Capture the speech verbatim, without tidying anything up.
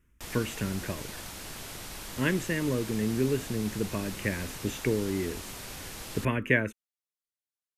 First Time Caller. I'm Sam Logan, and you're listening to the podcast The Story Is. The podcast